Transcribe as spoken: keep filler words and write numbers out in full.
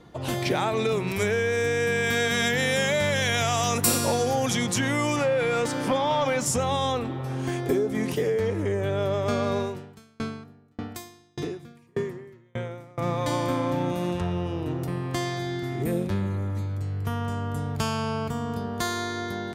kind of man. Won't you do this for me, son, if you can? If you can, yeah.